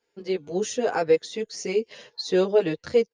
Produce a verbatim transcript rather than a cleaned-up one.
débouche avec succès sur le traité